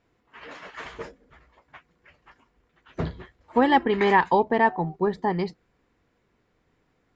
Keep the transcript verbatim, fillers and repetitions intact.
Fue la primera ópera compuesta en este